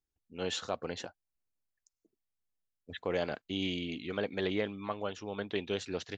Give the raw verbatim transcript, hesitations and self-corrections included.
no es japonesa, es coreana. Y yo me, me leí el manga en su momento y entonces los tres